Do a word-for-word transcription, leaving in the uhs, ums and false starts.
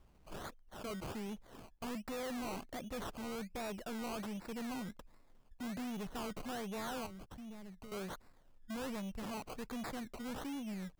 said she. "I dare not at this hour beg a lodging for the month. Indeed, if I tell why I was clean out of doors, no one perhaps will consent to receive me."